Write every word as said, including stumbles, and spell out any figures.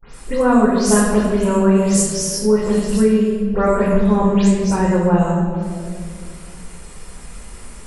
Two hours after the oasis were the three broken palm trees by the well.